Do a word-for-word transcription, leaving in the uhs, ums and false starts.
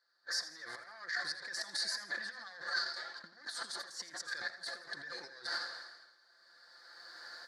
Essa nevrálgicos é a questão do sistema prisional. Muitos dos pacientes afetados pela tuberculose